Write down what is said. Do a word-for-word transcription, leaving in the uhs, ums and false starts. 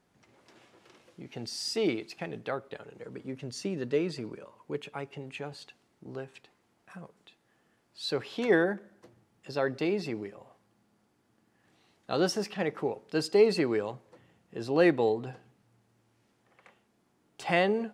you can see, it's kind of dark down in there, but you can see the daisy wheel, which I can just lift out. So here is our daisy wheel. Now this is kind of cool. This daisy wheel is labeled ten